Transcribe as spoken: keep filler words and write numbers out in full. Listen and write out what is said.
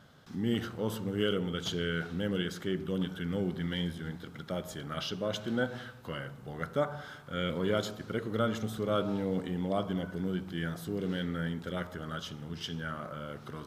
Mi osobno vjerujemo da će Memory Escape donijeti novu dimenziju interpretacije naše baštine, koja je bogata, ojačati prekograničnu suradnju i mladima ponuditi jedan suvremen, interaktivan način učenja kroz